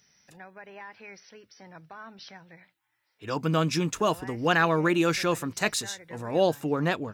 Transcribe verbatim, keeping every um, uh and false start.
But nobody out here sleeps in a bomb shelter. It opened on June twelfth with a one-hour radio show from Texas over all four networks.